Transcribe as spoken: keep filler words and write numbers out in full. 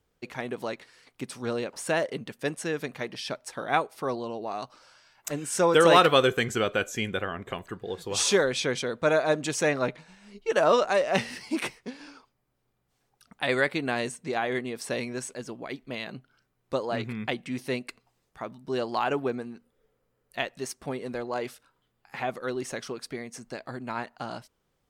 He kind of like gets really upset and defensive and kind of shuts her out for a little while. And so it's there are like, a lot of other things about that scene that are uncomfortable as well. Sure, sure, sure. But I, I'm just saying, like, you know, I, I think I recognize the irony of saying this as a white man, but like, mm-hmm. I do think probably a lot of women at this point in their life have early sexual experiences that are not uh,